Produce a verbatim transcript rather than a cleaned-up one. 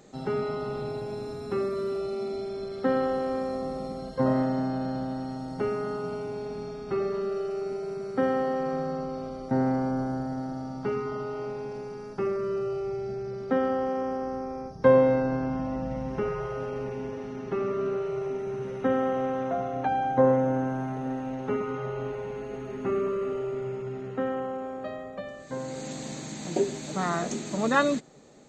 Nah, kemudian